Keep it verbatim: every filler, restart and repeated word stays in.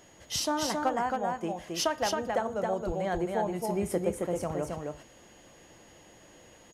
Je sens la colère monter. Je sens que la moutarde va monter. Des fois, on utilise cette expression-là.